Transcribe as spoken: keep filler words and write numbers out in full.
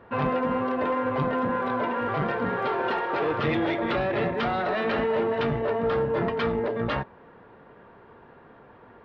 दिल